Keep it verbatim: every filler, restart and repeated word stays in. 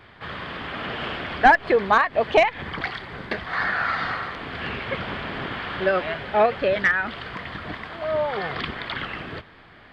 Not too much, okay? Look, okay now. Oh.